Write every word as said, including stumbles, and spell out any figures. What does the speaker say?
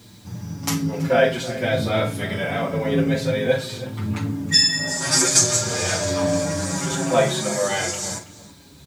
Okay, just in case I have figured it out, I don't want you to miss any of this. Yeah. Just placing them around.